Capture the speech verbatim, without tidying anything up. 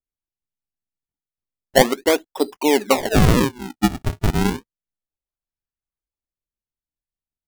तब तक खुद को बहरा